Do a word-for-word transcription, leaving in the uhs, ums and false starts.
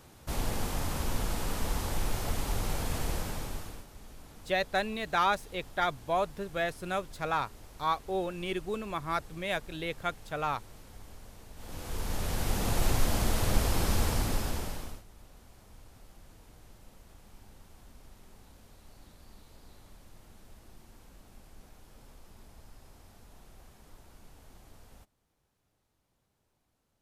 चैतन्य दास एकटा बौद्ध वैष्णव छलाह आ ओ निर्गुण महात्म्यक लेखक छलाह।